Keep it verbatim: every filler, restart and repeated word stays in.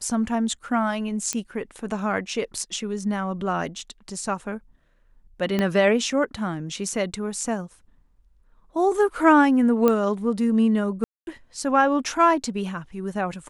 sometimes crying in secret for the hardships she was now obliged to suffer. But in a very short time she said to herself, "All the crying in the world will do me no good, so I will try to be happy without a